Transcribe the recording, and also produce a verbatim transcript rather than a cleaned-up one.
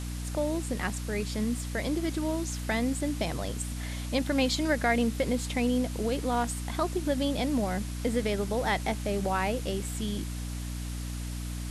Goals and aspirations for individuals, friends, and families. Information regarding fitness training, weight loss, healthy living, and more is available at F A Y A C